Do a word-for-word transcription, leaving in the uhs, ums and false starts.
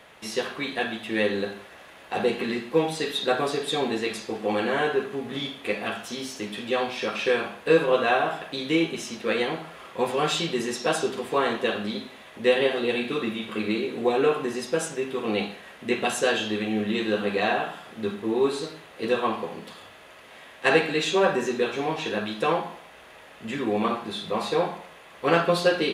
Les circuits habituels, avec les concep- la conception des expos promenades, public, artistes, étudiants, chercheurs, œuvres d'art, idées et citoyens ont franchi des espaces autrefois interdits, derrière les rideaux des vies privées, ou alors des espaces détournés, des passages devenus lieux de regard, de pause et de rencontre. Avec les choix des hébergements chez l'habitant, dû au manque de subventions, on a constaté